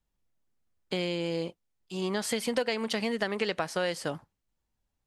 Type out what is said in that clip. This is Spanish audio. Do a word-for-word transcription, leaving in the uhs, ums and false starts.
Eh, y no sé, siento que hay mucha gente también que le pasó eso.